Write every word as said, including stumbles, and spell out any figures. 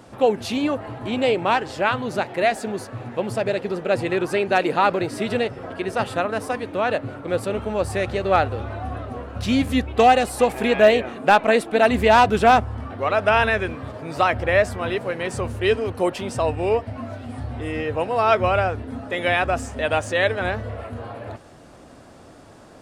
Coutinho e Neymar já nos acréscimos. Vamos saber aqui dos brasileiros em Dali Harbour, em Sydney, o que eles acharam dessa vitória. Começando com você aqui, Eduardo. Que vitória sofrida, hein? Dá pra respirar aliviado já? Agora dá, né? Nos acréscimos ali, foi meio sofrido, o Coutinho salvou. E vamos lá, agora tem ganhado, é da Sérvia, né?